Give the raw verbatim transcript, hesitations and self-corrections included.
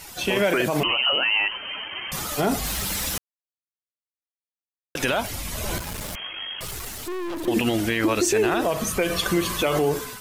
Şey ver tamam. Ha? Hadi la. Odun ol bey varı sen ha? Hapisten çıkmış Cago.